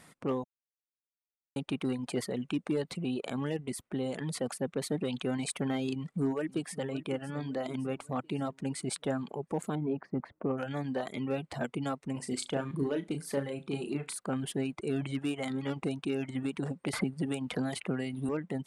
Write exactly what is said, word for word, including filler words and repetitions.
Pro eighty-two inches L T P O three AMOLED display and success ratio twenty-one is to nine. Google Pixel eight run on the Android fourteen operating system. Oppo Find X six Pro run on the Android thirteen operating system. Google Pixel eight it comes with eight G B RAM and twenty-eight G B to fifty-six G B internal storage. Google